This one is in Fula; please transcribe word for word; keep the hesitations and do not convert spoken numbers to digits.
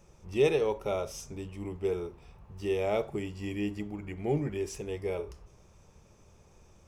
jeere Okas nde Diourbel jeeya koye jeereji ɓurɗi mawnude e Sénégal.